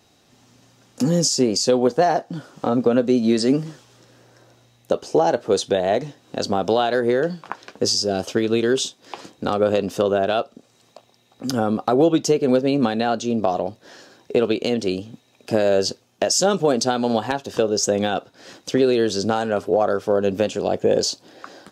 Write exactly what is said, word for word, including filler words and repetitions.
Let's see, so with that, I'm going to be using the platypus bag as my bladder here. This is uh, three liters, and I'll go ahead and fill that up. Um, I will be taking with me my Nalgene bottle. It'll be empty, because at some point in time I'm going to have to fill this thing up. Three liters is not enough water for an adventure like this.